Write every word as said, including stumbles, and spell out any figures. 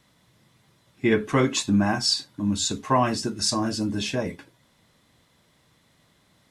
He approached the mass and was surprised at the size and the shape.